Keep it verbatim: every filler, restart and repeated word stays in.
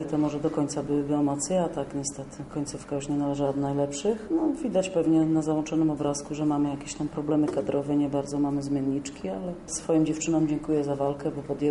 To może do końca byłyby emocje, a tak niestety końcówka już nie należała do najlepszych. No, widać pewnie na załączonym obrazku, że mamy jakieś tam problemy kadrowe, nie bardzo mamy zmienniczki, ale swoim dziewczynom dziękuję za walkę, bo podjęły